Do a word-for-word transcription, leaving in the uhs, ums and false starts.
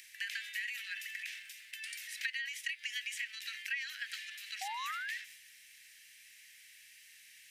datang dari luar negeri. Sepeda listrik dengan desain motor trail ataupun motor sport